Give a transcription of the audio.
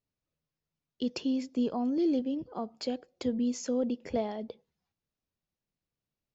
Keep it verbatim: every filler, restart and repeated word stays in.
It is the only living object to be so declared.